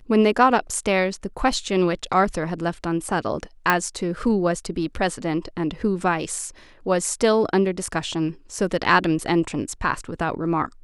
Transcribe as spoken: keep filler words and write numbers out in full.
When they got upstairs, the question which Arthur had left unsettled, as to who was to be president and who vice, was still under discussion, so that Adam's entrance passed without remark.